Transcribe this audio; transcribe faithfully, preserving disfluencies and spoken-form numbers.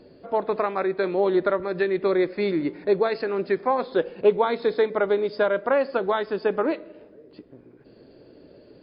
rapporto tra marito e moglie, tra genitori e figli, e guai se non ci fosse, e guai se sempre venisse repressa, guai se sempre...